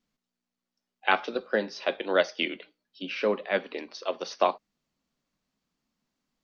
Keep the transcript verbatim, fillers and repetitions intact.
After the prince had been rescued, he showed evidence of the stock.